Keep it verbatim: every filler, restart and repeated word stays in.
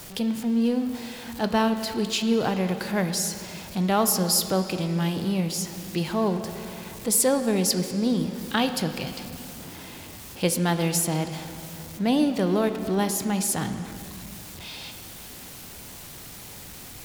taken from you, about which you uttered a curse, and also spoke it in my ears. Behold, the silver is with me, I took it." His mother said, "May the Lord bless my son."